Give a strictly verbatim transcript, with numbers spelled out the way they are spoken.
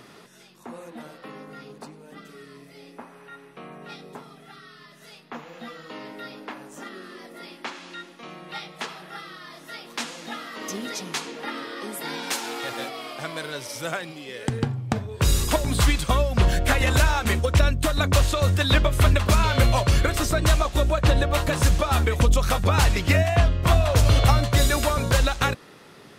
Home sweet home, kaya lami o tanto la koso te liba fan de bame o resa sa nyama kwa bota liba kasi bame go tswa gabane yebo uncle le wambela